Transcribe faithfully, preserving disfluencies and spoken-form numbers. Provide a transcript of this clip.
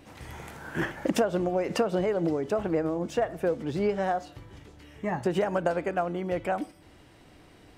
Het was een mooie, het was een hele mooie tocht. We hebben ontzettend veel plezier gehad. Ja. Het is jammer dat ik het nou niet meer kan.